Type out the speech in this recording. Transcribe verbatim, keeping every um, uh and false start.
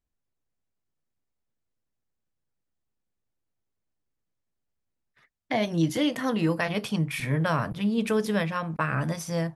哎，你这一趟旅游感觉挺值的，这一周基本上把那些